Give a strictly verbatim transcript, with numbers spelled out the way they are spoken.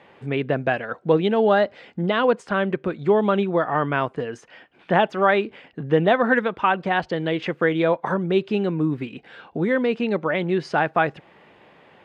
made them better. Well, you know what? Now it's time to put your money where our mouth is. That's right. The Never Heard of It podcast and Night Shift Radio are making a movie. We are making a brand new sci-fi th-